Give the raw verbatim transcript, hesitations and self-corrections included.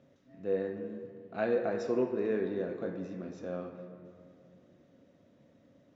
then I I solo player already I quite busy myself